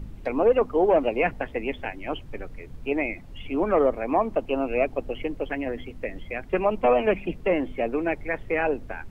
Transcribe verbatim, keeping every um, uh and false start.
El modelo que hubo en realidad hasta hace diez años, pero que tiene, si uno lo remonta, tiene en realidad cuatrocientos años de existencia, se montaba en la existencia de una clase alta